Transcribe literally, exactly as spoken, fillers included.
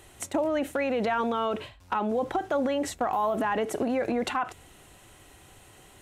It's totally free to download. Um, we'll put the links for all of that. It's your, your top